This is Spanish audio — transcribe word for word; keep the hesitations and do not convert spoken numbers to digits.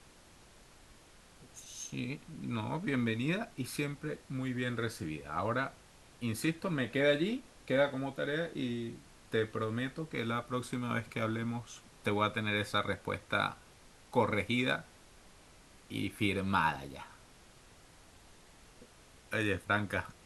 Sí, no, bienvenida y siempre muy bien recibida. Ahora, insisto, me queda allí, queda como tarea y te prometo que la próxima vez que hablemos te voy a tener esa respuesta corregida y firmada ya. Oye, Franca,